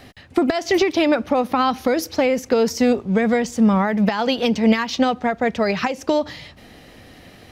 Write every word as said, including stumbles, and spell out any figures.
For Best Entertainment Profile, first place goes to River Simard Valley International Preparatory High School.